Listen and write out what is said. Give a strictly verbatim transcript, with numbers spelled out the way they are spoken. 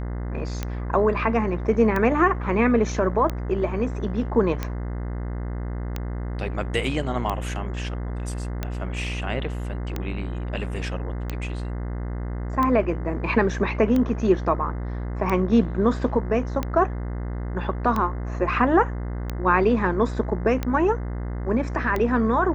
ماشي. اول حاجه هنبتدي نعملها هنعمل الشربات اللي هنسقي بيه كنافه. طيب مبدئيا انا ما اعرفش اعمل الشربات اساسا، فمش عارف، فانت قولي لي الف ب شربات بتمشي ازاي. سهله جدا، احنا مش محتاجين كتير طبعا. فهنجيب نص كوبايه سكر نحطها في حله وعليها نص كوبايه ميه ونفتح عليها النار